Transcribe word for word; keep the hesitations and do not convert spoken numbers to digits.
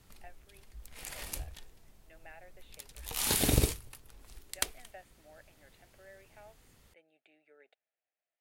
every aspect, no matter the shape or size. Don't invest more in your temporary house than you do your